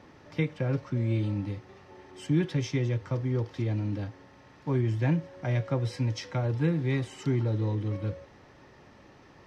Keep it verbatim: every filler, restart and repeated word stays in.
Tekrar kuyuya indi. Suyu taşıyacak kabı yoktu yanında. O yüzden ayakkabısını çıkardı ve suyla doldurdu.